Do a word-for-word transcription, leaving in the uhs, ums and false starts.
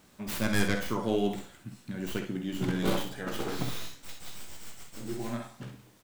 Then it extra hold, you know, just like you would use with any else with hairspray. We want to